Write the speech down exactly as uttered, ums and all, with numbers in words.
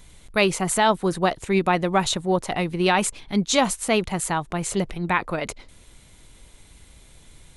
Grace herself was wet through by the rush of water over the ice and just saved herself by slipping backward.